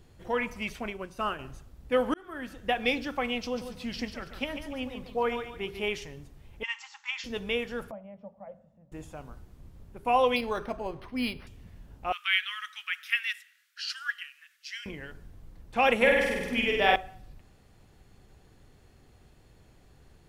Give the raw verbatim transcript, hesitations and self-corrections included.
according to these twenty-one signs. There are rumors that major financial institutions are canceling employee vacations in anticipation of major financial crises this summer. The following were a couple of tweets uh, by an article by Kenneth Shorgan Junior Todd Harrison tweeted that